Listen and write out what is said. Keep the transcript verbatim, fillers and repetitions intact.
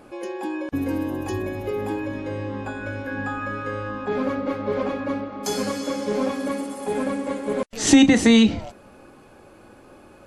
C T C